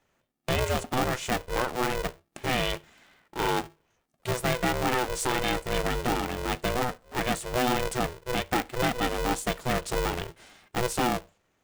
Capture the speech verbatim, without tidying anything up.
Angels ownership weren't willing to pay, because uh, they then went out and signed Anthony Rendon, and like they weren't, I guess, willing to make that commitment unless they cleared some money. And so